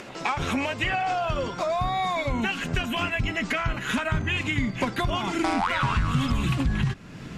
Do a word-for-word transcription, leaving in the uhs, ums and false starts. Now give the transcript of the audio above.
احمدیو تخت زوانه کی نکار خرابیږي